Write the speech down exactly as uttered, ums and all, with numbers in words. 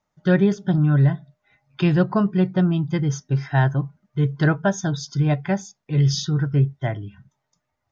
El territorio española quedó completamente despejado de tropas austríacas el sur de Italia.